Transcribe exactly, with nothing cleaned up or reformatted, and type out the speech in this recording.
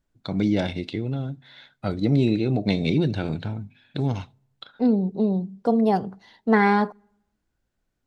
Còn bây giờ thì kiểu nó ờ, giống như kiểu một ngày nghỉ bình thường thôi, đúng không? Ừ, ừ, công nhận. Mà